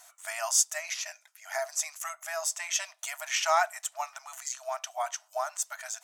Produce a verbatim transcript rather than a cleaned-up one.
Fruitvale Station. If you haven't seen Fruitvale Station, give it a shot. It's one of the movies you want to watch once because it